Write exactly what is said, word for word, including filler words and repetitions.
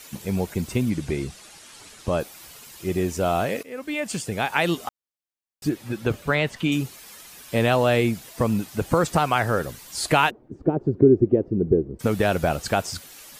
and will continue to be. But it is, uh, it'll be interesting. I, I the, the Franzke in L A from the first time I heard him. Scott, Scott's as good as it gets in the business, no doubt about it. Scott's